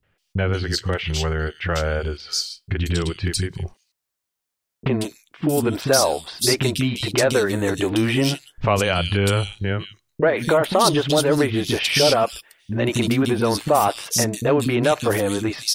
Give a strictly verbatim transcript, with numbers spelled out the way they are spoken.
Now, there's a good question whether a triad is... Could you do it with two people? Can fool themselves. They can be together in their delusion. Folie à deux, yeah. Right, Garcon just wants everybody to just shut up, and then he can be with his own thoughts, and that would be enough for him, at least